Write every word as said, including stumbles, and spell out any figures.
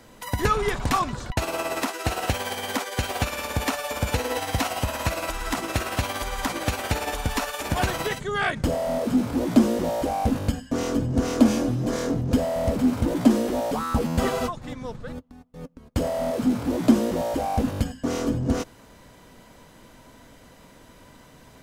Julian comes! On a dickering! You fucking muppet!